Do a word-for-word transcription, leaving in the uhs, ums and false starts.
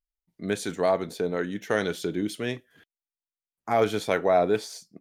Missus Robinson, are you trying to seduce me? I was just like, wow, this